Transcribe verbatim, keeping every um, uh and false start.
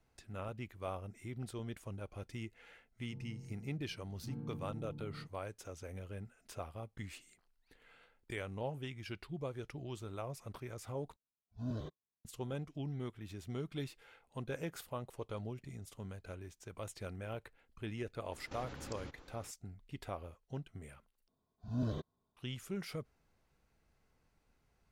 Nadig waren ebenso mit von der Partie wie die in indischer Musik bewanderte Schweizer Sängerin Zara Büchi. Der norwegische Tuba-Virtuose Lars Andreas Haug, Instrument Unmöglich ist möglich, und der Ex-Frankfurter Multiinstrumentalist Sebastian Merck brillierte auf Schlagzeug, Tasten, Gitarre und mehr. Riefel schöpfte